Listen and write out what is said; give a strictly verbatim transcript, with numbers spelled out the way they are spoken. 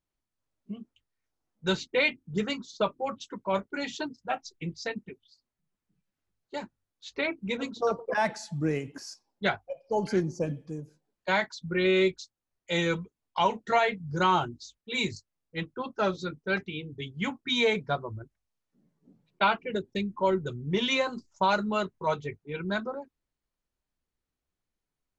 The state giving supports to corporations, that's incentives. Yeah, state giving support. Tax breaks. Yeah. That's also incentive. Tax breaks, uh, outright grants. Please, in two thousand thirteen, the U P A government started a thing called the Million Farmer Project. You remember it?